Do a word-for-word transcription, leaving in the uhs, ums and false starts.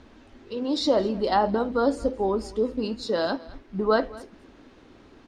Initially, the album was supposed to feature duets.